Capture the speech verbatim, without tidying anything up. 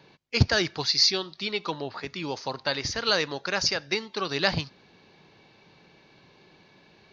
Esta disposición tiene como objetivo fortalecer la democracia dentro de las instituciones